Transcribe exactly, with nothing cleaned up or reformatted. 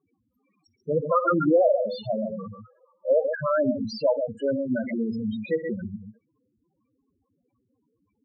There probably was, however, all kinds of self-fulfilling mechanisms kicking.